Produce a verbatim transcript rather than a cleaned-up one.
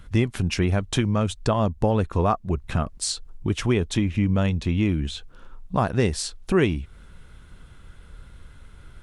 The infantry have two most diabolical upward cuts, which we are too humane to use. Like this. Three.